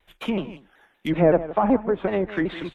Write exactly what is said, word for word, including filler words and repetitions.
You had a five percent increase in